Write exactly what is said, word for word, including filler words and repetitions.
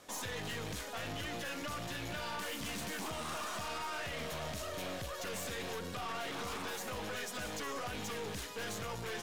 Save you, and you cannot deny he's before the fight. Just say goodbye, cause there's no place left to run to. There's no place